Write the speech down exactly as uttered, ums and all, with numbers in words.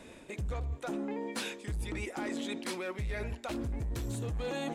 Helicopter, you see the eyes dripping where we enter. So baby,